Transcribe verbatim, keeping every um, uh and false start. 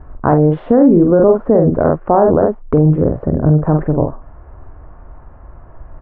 I assure you little sins are far less dangerous and uncomfortable.